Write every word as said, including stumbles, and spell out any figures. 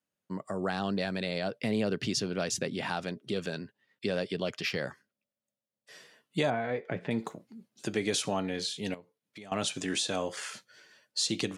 around M and A, any other piece of advice that you haven't given, yeah, that you'd like to share? Yeah, I, I think the biggest one is, you know, be honest with yourself, seek advice